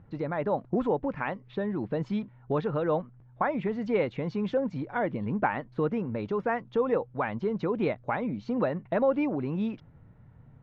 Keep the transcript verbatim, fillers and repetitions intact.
事件脉动无所不谈，深入分析。我是何荣，寰宇全世界全新升级 二点零 版，锁定每周三、周六晚间九点，寰宇新闻 M O D 五零一。